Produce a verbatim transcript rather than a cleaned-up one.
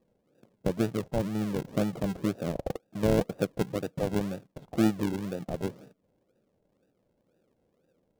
But this does not mean that some countries are more affected by the problem of school bullying than others.